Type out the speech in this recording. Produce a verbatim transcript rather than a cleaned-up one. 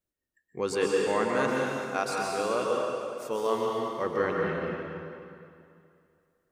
Was it Bournemouth, Aston Villa, Fulham, or Burnley?